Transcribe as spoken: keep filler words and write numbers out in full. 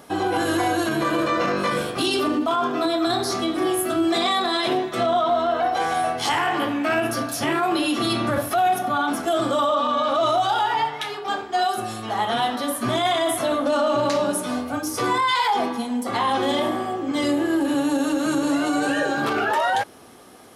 Even bought my munchkin, he's the man I adore. Had the nerve to tell me he prefers blondes galore. Everyone knows that I'm just Nessa Rose from Second Avenue.